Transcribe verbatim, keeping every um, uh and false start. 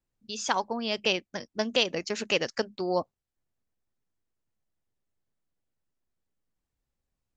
比小公爷给能能给的就是给的更多。